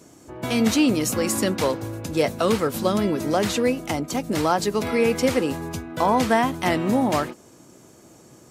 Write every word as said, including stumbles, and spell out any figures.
Ingeniously simple, yet overflowing with luxury and technological creativity. All that and more